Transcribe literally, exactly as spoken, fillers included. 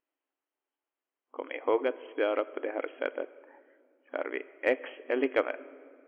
Kom ihåg att göra på det här sättet. Så har vi x är lika med